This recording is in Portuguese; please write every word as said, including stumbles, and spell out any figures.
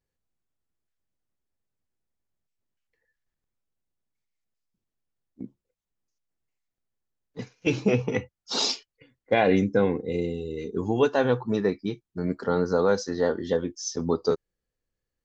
Cara, então, é, eu vou botar minha comida aqui no micro-ondas agora. Você já, já viu que você botou